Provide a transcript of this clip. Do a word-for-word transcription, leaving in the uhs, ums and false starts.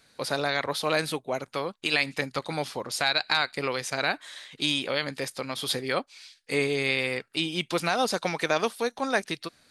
O sea, la agarró sola en su cuarto y la intentó como forzar a que lo besara y obviamente esto no sucedió. Eh, y, y pues nada, o sea, como que Dado fue con la actitud